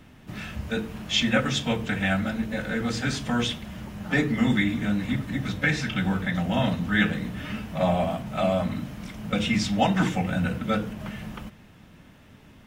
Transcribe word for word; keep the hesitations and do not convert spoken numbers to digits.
that she never spoke to him, and it was his first big movie, and he, he was basically working alone, really. Uh, um, but he's wonderful in it. But